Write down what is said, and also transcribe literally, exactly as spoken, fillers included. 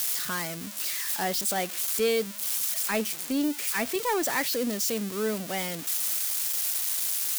time. Uh, it's just like, did I think I think I was actually in the same room when